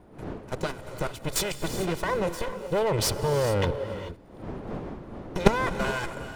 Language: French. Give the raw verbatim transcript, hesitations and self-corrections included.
Attends, attends, je peux-tu, je peux-tu me défendre là-dessus? Non, non, mais c'est pas... Euh...